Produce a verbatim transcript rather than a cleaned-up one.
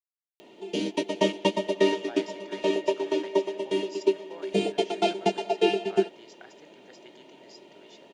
Bias agreements conflicts involving Singapore and Malaysia authorities are still investigating the situation.